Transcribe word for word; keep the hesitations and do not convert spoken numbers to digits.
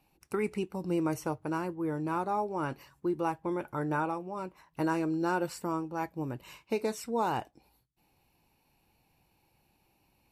Three people, me, myself, and I, we are not all one. We black women are not all one, and I am not a strong black woman. Hey, guess what?